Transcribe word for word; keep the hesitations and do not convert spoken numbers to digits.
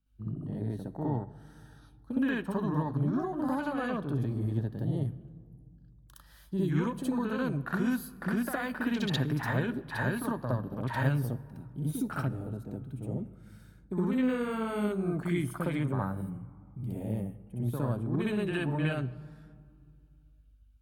얘기했었고, 근데 저도 물어봤거든요. 유럽은 하잖아요. 또 되게 얘기를 했더니 이게 유럽 친구들은 그, 그 사이클이 좀 되게 자유, 자연스럽다 그러더라고요. 자연스럽다. 익숙하네요. 어렸을 때부터 좀. 우리는 그게 익숙하지가 좀 않은 게 좀 있어가지고, 우리는 이제 보면